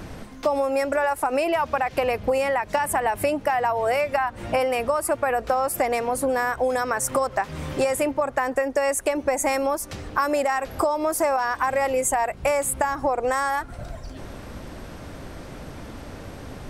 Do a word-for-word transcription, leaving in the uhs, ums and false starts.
como un miembro de la familia o para que le cuiden la casa, la finca, la bodega, el negocio, pero todos tenemos una, una mascota. Y es importante entonces que empecemos a mirar cómo se va a realizar esta jornada.